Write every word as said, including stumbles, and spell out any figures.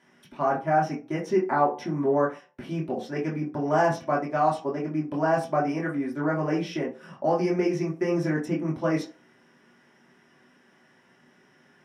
podcast, it gets it out to more people so they can be blessed by the gospel. They can be blessed by the interviews, the revelation, all the amazing things that are taking place